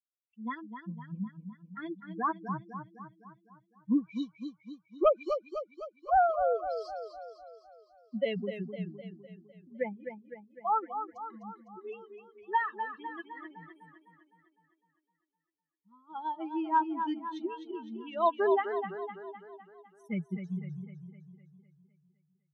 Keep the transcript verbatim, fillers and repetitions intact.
There was red, orange, green cloud in the palace. I am the genie of the lamp, said the genie.